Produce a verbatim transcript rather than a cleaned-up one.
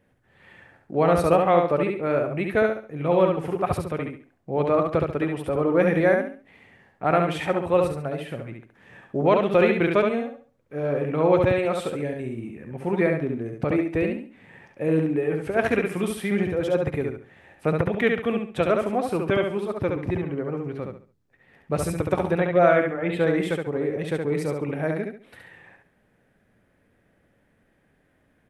وانا صراحه طريق امريكا اللي هو المفروض احسن طريق، وهو ده اكتر طريق مستقبله باهر يعني، انا مش حابب خالص ان انا اعيش في امريكا. وبرضه طريق بريطانيا آه، اللي هو تاني أص... يعني المفروض يعني الطريق التاني، ال- في اخر الفلوس فيه مش هتبقاش قد كده. فانت ممكن تكون شغال في مصر وبتعمل فلوس اكتر بكتير من اللي بيعملوه في بريطانيا، بس انت بتاخد هناك بقى عيشه عيشه كوي- عيشه كويسه وكل حاجه.